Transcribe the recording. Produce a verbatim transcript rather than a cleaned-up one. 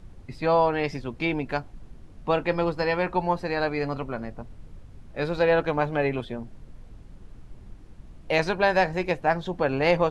condiciones y su química, porque me gustaría ver cómo sería la vida en otro planeta. Eso sería lo que más me haría ilusión. Esos planetas así que están súper lejos.